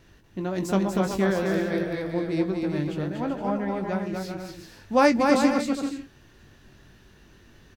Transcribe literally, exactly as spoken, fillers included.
You know, and some of us here, I, I, I won't be able to mention. I want to honor you guys. Why? Because, because